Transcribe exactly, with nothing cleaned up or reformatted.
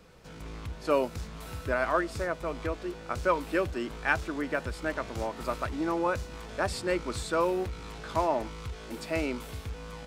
So, did I already say I felt guilty? I felt guilty after we got the snake off the wall because I thought, you know what? That snake was so calm and tame.